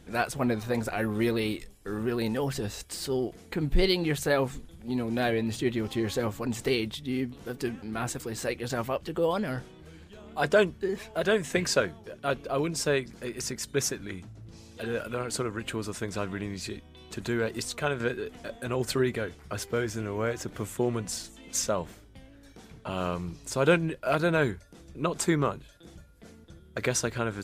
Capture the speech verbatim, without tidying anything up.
That's one of the things I really, really noticed. So comparing yourself, you know, now in the studio to yourself on stage, do you have to massively psych yourself up to go on, or? I don't. I don't think so. I, I wouldn't say it's explicitly. There aren't sort of rituals or things I really need to, to do. It's kind of a, a, an alter ego, I suppose, in a way. It's a performance self. Um, so I don't. I don't know. Not too much. I guess I kind of